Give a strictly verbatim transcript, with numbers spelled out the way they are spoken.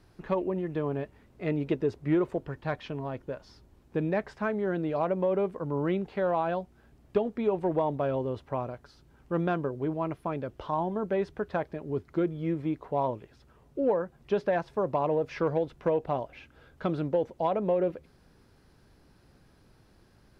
coat when you're doing it, and you get this beautiful protection like this. The next time you're in the automotive or marine care aisle, don't be overwhelmed by all those products. Remember, we want to find a polymer-based protectant with good U V qualities. Or just ask for a bottle of Sure Holds Pro Polish. Comes in both automotive